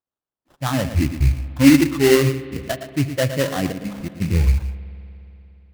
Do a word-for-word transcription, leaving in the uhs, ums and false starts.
Style Sheet. Home decor with extra special items you can do.